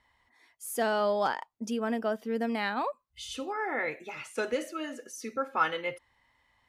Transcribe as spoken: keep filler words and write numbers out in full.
So do you want to go through them now? Sure. Yeah. So this was super fun, and it's